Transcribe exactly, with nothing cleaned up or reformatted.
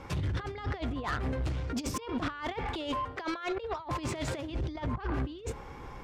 हमला कर दिया, जिससे भारत के कमांडिंग ऑफिसर सहित लगभग बीस